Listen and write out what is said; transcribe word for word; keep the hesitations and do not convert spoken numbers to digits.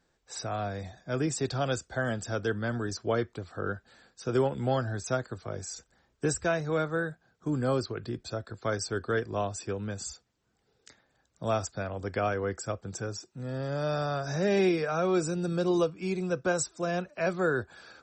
Sigh. At least Etana's parents had their memories wiped of her, so they won't mourn her sacrifice. This guy, however, who knows what deep sacrifice or great loss he'll miss. The last panel, the guy wakes up and says, uh, hey, I was in the middle of eating the best flan ever.